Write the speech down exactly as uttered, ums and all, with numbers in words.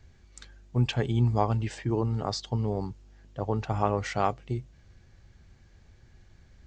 Unter ihnen waren die führenden Astronomen, darunter Harlow Shapley